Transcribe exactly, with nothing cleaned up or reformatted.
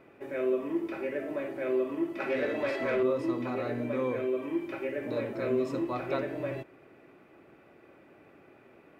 film, akhirnya aku main film, akhirnya aku main film sama Rando, dan kami sepakat